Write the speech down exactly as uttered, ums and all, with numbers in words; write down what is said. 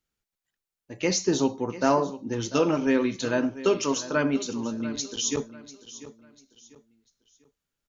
Aquest és el portal des d'on es realitzaran tots els tràmits amb l'Administració pública.